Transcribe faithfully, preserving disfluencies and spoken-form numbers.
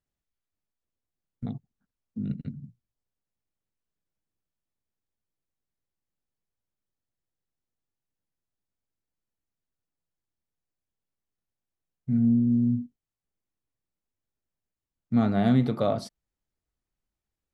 な。うん。うん。まあ悩みとか